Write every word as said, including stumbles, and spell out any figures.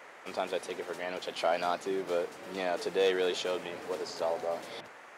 Sometimes I take it for granted, which I try not to, but, you know, today really showed me what this is all about.